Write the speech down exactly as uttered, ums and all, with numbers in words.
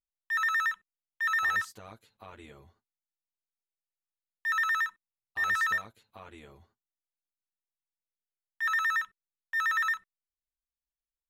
iStock Audio. iStock Audio.